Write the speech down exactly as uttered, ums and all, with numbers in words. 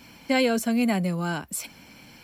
여성인 아내와